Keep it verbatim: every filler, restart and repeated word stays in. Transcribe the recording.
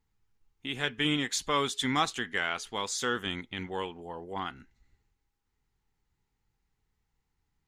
He had been exposed to mustard gas while serving in World War One.